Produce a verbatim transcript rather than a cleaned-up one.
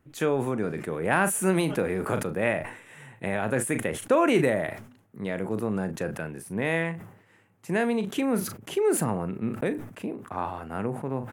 調不良で今日休みということで、えー、私関田一人でやることになっちゃったんですね。ちなみにキムキムさんはえキムああなるほど